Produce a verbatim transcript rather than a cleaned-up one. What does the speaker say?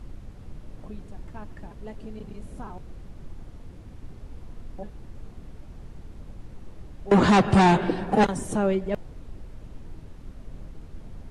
kuita kaka, lakini ni sawa. Hapa sawa.